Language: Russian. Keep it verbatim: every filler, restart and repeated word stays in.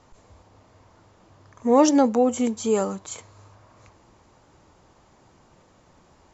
можно будет делать